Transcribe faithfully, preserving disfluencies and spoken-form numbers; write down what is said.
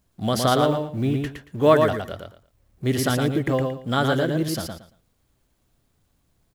मसालो, मीठ, गॉड लागता. मिरसांगे पिठो, नाजाल्यार मिरसांग.